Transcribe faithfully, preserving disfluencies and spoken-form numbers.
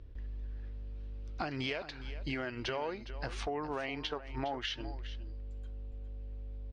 And yet you enjoy a full range of motion.